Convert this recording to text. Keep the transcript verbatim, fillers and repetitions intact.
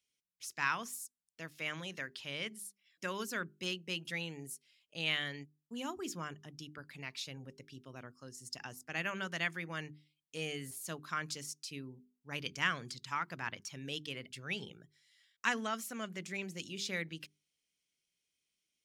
spouse, their family, their kids. Those are big, big dreams. And we always want a deeper connection with the people that are closest to us. But I don't know that everyone is so conscious to write it down, to talk about it, to make it a dream. I love some of the dreams that you shared because